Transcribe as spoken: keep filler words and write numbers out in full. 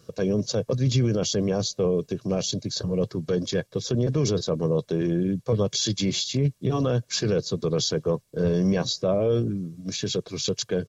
latające odwiedziły nasze miasto. Tych maszyn, tych samolotów będzie, to są nieduże samoloty, ponad trzydzieści i one przylecą do naszego miasta. Myślę, że troszeczkę